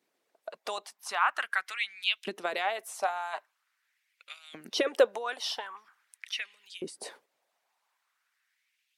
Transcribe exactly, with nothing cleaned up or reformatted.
тот театр, который не притворяется э, чем-то большим, чем он есть.